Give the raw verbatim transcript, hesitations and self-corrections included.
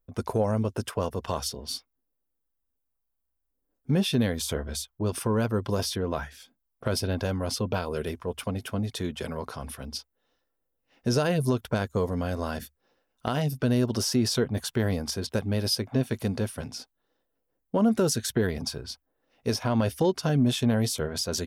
of the Quorum of the Twelve Apostles. Missionary service will forever bless your life. President M. Russell Ballard, April twenty twenty-two General Conference. As I have looked back over my life, I have been able to see certain experiences that made a significant difference. One of those experiences is how my full-time missionary service as a